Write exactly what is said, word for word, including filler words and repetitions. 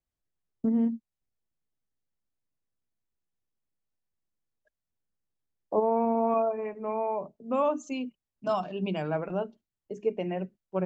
Ujú. Oh, no, no, sí. No, el- mira, la verdad es que tener, por